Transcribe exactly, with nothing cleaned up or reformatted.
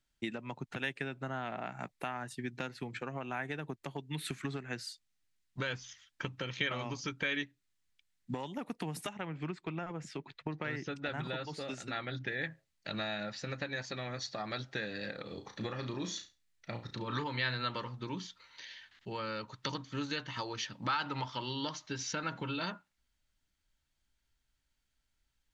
لما كنت الاقي كده ان انا بتاع هسيب الدرس ومش هروح ولا حاجه كده، كنت اخد نص فلوس الحصه. بس كتر خير، والنص اه التاني؟ والله كنت بستحرم الفلوس كلها، بس كنت بقول بقى ايه، تصدق انا بالله يا هاخد نص اسطى انا ازاي. عملت ايه؟ انا في سنه تانية ثانوي يا اسطى عملت، كنت بروح دروس، او كنت بقول لهم يعني ان انا بروح دروس، وكنت اخد الفلوس دي احوشها بعد ما خلصت السنه كلها.